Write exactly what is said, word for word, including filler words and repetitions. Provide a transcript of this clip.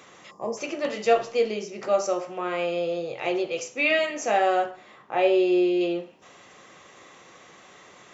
I'm sticking to the job still is because of my I need experience uh I